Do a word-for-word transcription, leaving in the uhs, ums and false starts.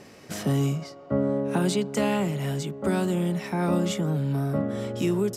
face. How's your dad? How's your brother? And how's your mom? You were